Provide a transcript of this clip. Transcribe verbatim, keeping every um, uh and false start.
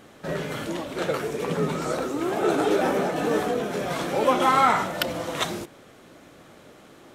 おばさん